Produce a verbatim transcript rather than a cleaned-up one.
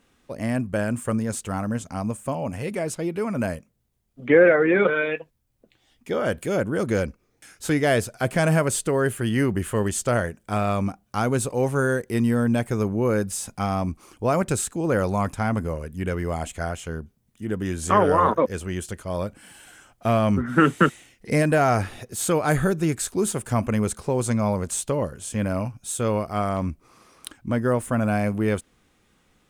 and Ben from the Astronomers on the phone. Hey, guys, how you doing tonight? Good. How are you? Good. Good, good, real good. So, you guys, I kind of have a story for you before we start. Um, I was over in your neck of the woods. Um, well, I went to school there a long time ago at U W Oshkosh, or U W zero, oh, wow. as we used to call it. Um, and uh, so I heard the Exclusive Company was closing all of its stores, you know. So um, my girlfriend and I, we have